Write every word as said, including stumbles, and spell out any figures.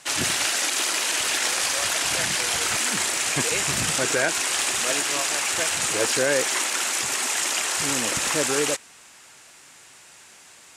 What's that? Might as well have sex. That's right. I'm gonna head right up.